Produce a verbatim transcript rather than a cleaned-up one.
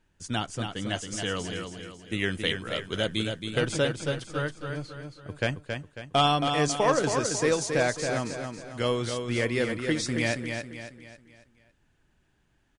It's not something not necessarily that you're in favor of. Would that be fair to say? That's correct. Yes, yes. Okay. Okay. Um, um, as far as, as, far as the sales tax um, um, goes, the idea of increasing it,